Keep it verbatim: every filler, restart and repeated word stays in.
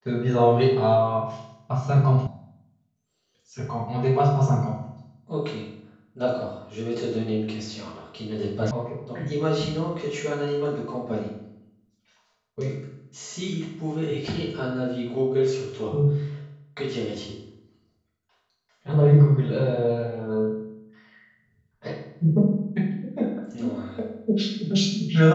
que vise à ouvrir à, à cinquante ans. cinquante. On dépasse pas cinquante. Ok, d'accord. Je vais te donner une question alors qui ne dépasse. Ok. Donc, imaginons que tu as un animal de compagnie. Oui. S'il pouvait écrire un avis Google sur toi, que dirait-il? Un avis Google. Euh... Non, euh, Je